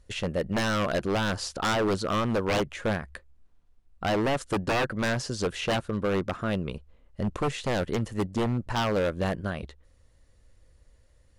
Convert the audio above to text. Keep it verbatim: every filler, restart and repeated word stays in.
that now, at last, I was on the right track. I left the dark masses of Shaphambury behind me, and pushed out into the dim pallor of that night.